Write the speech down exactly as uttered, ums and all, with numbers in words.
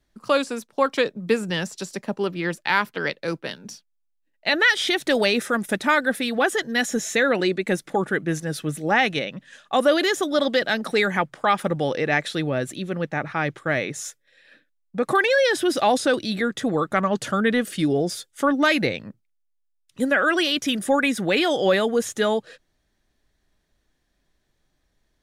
closed his portrait business just a couple of years after it opened. And that shift away from photography wasn't necessarily because portrait business was lagging, although it is a little bit unclear how profitable it actually was, even with that high price. But Cornelius was also eager to work on alternative fuels for lighting. In the early eighteen forties, whale oil was still